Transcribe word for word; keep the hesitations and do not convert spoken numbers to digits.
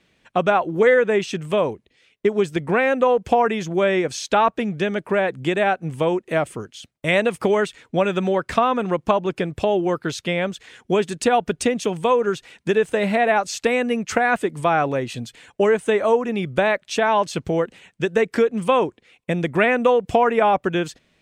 about where they should vote. It was the grand old party's way of stopping Democrat get-out-and-vote efforts. And, of course, one of the more common Republican poll worker scams was to tell potential voters that if they had outstanding traffic violations or if they owed any back child support, that they couldn't vote. And the grand old party operatives